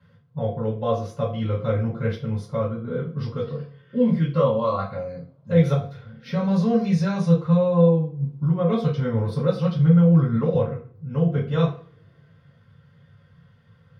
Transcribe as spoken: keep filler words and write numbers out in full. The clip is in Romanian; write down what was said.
Au acolo o bază stabilă care nu crește, nu scade de jucători. Unchiul tău ăla care... Exact. Și Amazon mizează că lumea vrea să joace M M O-ul, să vrea să joace M M O-ul lor, nou pe piață.